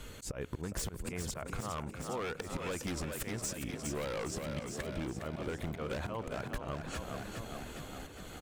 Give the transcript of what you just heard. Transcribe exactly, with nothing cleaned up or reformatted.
site, linksmith games dot com, or if you like using fancy U R Ls, my mother can go to hell dot com.